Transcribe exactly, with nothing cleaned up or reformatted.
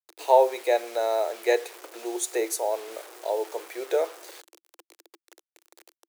how we can uh, get BlueStacks on our computer.